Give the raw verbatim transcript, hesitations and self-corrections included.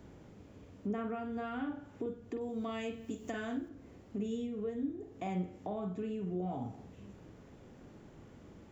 Narana Putumaippittan, Lee Wen and Audrey Wong.